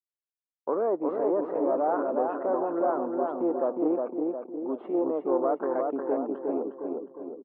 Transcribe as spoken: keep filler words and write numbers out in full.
Horregatik saiatzen gara dauzkagun lan guztietatik gutxieneko bat jakiten guztiok.